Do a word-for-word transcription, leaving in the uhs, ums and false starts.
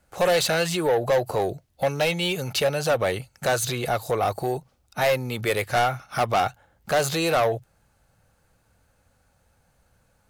फरायसा जिउआव गावखौ अननायनि ओंथियानो जाबाय गाज्रि आखल आखु, आयेननि बेरेखा हाबा, गाज्रि राव